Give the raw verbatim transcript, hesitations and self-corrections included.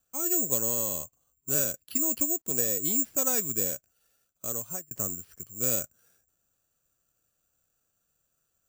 大丈夫かなね、昨日ちょこっとね、インスタライブで、あの、入ってたんですけどね、